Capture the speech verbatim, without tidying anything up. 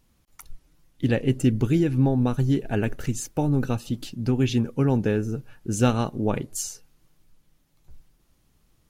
Il a été brièvement marié à l'actrice pornographique d'origine hollandaise Zara Weitz.